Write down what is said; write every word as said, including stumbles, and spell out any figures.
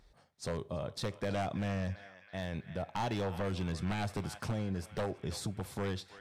So uh, check that out, man. And the audio version is mastered, it's clean, it's dope, it's super fresh.